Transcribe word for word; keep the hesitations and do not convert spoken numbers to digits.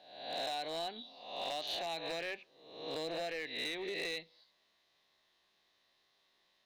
দারোয়ান বাদশাহ আকবরের দরবারের ডিউটিতে